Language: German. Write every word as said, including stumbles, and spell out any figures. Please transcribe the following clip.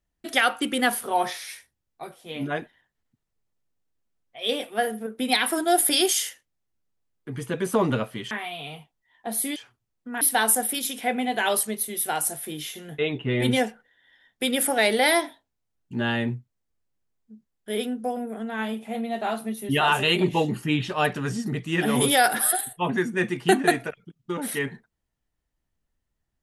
Glaubt, ich bin ein Frosch. Okay. Nein, Ey, wa- bin ich einfach nur ein Fisch? du bist ein besonderer Fisch. Nein. Ein Süß Süßwasserfisch, ich kenne mich nicht aus mit Süßwasserfischen. Den Bin ich, kennst. bin ich Forelle? Nein. Regenbogen? Nein, ich kenne mich nicht aus mit Ja, Süßwasserfischen. Regenbogenfisch, Alter, was ist mit dir los? Ja. Du brauchst jetzt nicht die Kinderliteratur durchgehen.